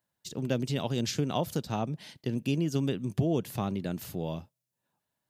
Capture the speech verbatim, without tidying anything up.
um damit die auch ihren schönen Auftritt haben, dann gehen die so mit dem Boot, fahren die dann vor.